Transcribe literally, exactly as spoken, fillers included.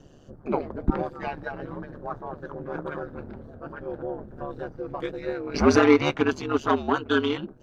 Je vous avais dit que si nous sommes moins de deux mille,